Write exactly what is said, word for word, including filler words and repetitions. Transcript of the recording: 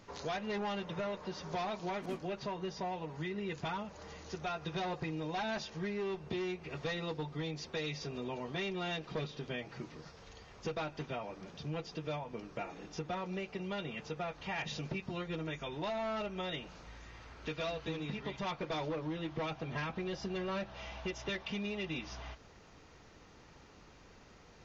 Why do they want to develop this bog? What, what, what's all this all really about? It's about developing the last real big available green space in the Lower Mainland close to Vancouver. It's about development. And what's development about? It's about making money. It's about cash. Some people are going to make a lot of money developing. When people talk about what really brought them happiness in their life, it's their communities.